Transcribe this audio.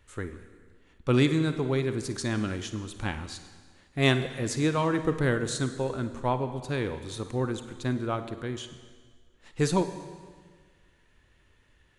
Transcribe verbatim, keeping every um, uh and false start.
freely, believing that the weight of his examination was past, and, as he had already prepared a simple and probable tale to support his pretended occupation, his hope